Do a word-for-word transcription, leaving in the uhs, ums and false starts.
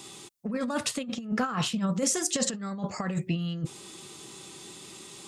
we're left thinking, gosh, you know, this is just a normal part of being